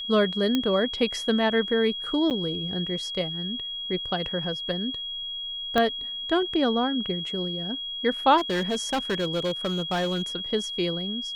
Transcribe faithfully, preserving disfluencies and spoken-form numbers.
Lord Lindore takes the matter very coolly, understand, replied her husband. But don't be alarmed, dear Julia. Your father has suffered a little from the violence of his feelings,